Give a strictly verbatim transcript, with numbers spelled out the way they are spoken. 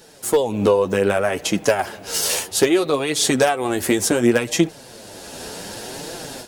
fondo della laicità. Se io dovessi dare una definizione di laicità,